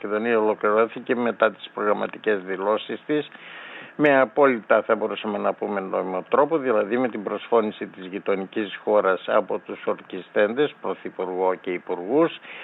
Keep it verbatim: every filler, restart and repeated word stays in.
Μακεδονία ολοκληρώθηκε μετά τις προγραμματικές δηλώσεις της με απόλυτα, θα μπορούσαμε να πούμε, νόμιμο τρόπο, δηλαδή με την προσφώνηση της γειτονικής χώρας από τους ορκιστέντες, πρωθυπουργό και υπουργούς,